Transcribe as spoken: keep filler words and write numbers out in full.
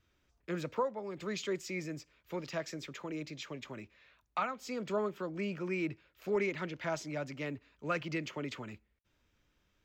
It was a Pro Bowl in three straight seasons for the Texans from twenty eighteen to twenty twenty. I don't see him throwing for a league lead forty-eight hundred passing yards again like he did in twenty twenty.